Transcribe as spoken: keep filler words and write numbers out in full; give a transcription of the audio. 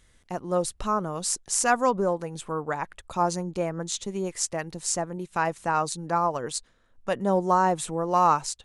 At Los Panos, several buildings were wrecked, causing damage to the extent of seventy-five thousand dollars, but no lives were lost.